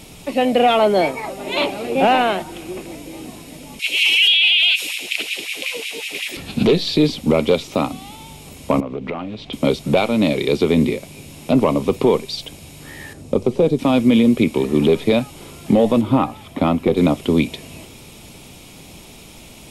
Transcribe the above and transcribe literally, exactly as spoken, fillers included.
കണ്ടൊരാളെന്ന് This is Rajasthan, one of the driest, most barren areas of India, and one of the poorest. Of the thirty-five million people who live here, more than half can't get enough to eat.